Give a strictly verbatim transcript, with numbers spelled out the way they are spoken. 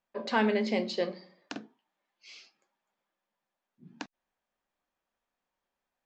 time and attention.